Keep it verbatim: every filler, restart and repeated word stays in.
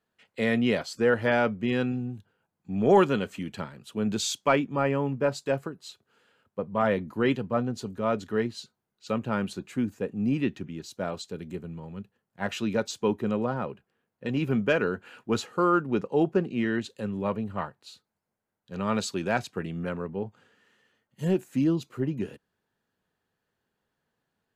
And yes, there have been more than a few times when, despite my own best efforts, but by a great abundance of God's grace, sometimes the truth that needed to be espoused at a given moment actually got spoken aloud, and even better, was heard with open ears and loving hearts. And honestly, that's pretty memorable, and it feels pretty good.